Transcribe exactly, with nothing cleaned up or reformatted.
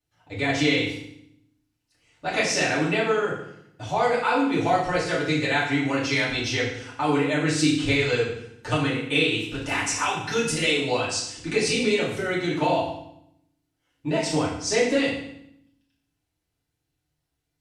I got you eighth. Like I said, I would never, hard. I would be hard-pressed to ever think that after he won a championship, I would ever see Caleb come in eighth, but that's how good today was, because he made a very good call. Next one, same thing.